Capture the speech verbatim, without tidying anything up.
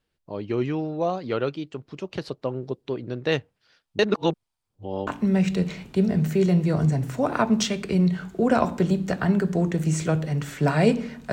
어, 여유와 여력이 좀 부족했었던 것도 있는데 어, möchte, dem empfehlen wir unseren Vorabend-Check-In oder auch beliebte Angebote wie Slot and Fly.